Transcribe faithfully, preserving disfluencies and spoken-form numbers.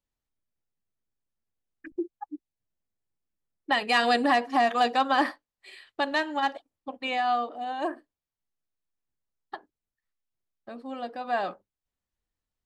หนังยางเป็นแพ็คๆแล้วก็มามานั่งมัดคนเดียวเออแล้วพูดแล้วก็แบบ